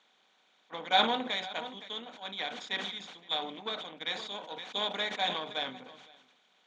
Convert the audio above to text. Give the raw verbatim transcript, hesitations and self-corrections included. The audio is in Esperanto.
Programon kaj statuton oni akceptis dum la unua kongreso oktobre kaj novembre.